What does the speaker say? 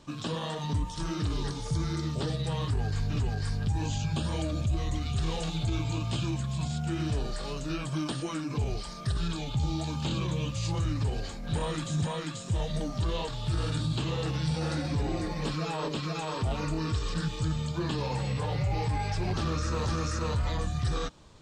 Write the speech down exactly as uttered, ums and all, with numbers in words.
The time will tell, the feds on my tail. Plus you know that a young nigga tip to scale. A heavyweight off, billboard penetrator. Mike, Mike, I'm a rap game gladiator. One, one, always keep it real. Number two, that's a, that's a uncut.